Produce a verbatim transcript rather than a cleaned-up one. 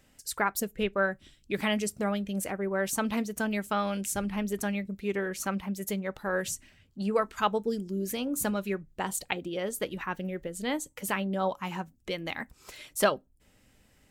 scraps of paper. You're kind of just throwing things everywhere. Sometimes it's on your phone. Sometimes it's on your computer. Sometimes it's in your purse. You are probably losing some of your best ideas that you have in your business, because I know I have been there. So